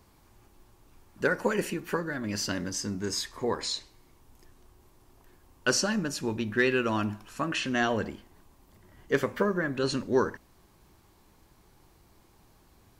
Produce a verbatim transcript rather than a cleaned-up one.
There are quite a few programming assignments in this course. Assignments will be graded on functionality. If a program doesn't work,